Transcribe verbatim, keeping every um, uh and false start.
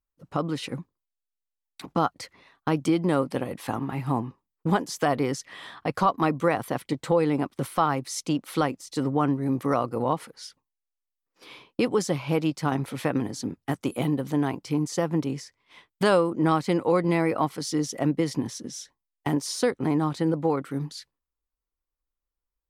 the publisher. But I did know that I had found my home. Once, that is, I caught my breath after toiling up the five steep flights to the one-room Virago office. It was a heady time for feminism at the end of the nineteen seventies, though not in ordinary offices and businesses, and certainly not in the boardrooms.